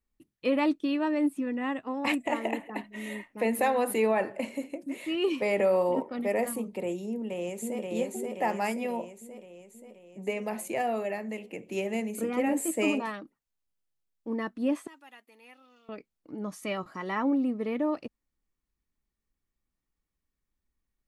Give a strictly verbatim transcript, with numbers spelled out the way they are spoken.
Era el que iba a mencionar hoy, también, también me encanta. Pensamos igual, Sí, nos pero, pero es conectamos. increíble ese, y es un tamaño demasiado grande el que tiene, ni siquiera Realmente es como sé. una, una pieza para tener, no sé, ojalá un librero